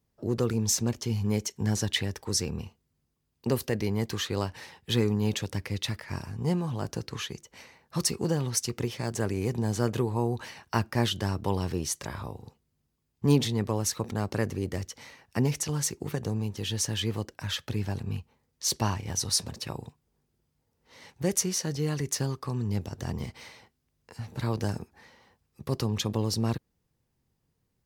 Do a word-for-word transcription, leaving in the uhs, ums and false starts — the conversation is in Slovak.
údolím smrti hneď na začiatku zimy. Dovtedy netušila, že ju niečo také čaká. Nemohla to tušiť, hoci udalosti prichádzali jedna za druhou a každá bola výstrahou. Nič nebola schopná predvídať a nechcela si uvedomiť, že sa život až priveľmi spája so smrťou. Veci sa diali celkom nebadane. Pravda, po tom, čo bolo s Markom,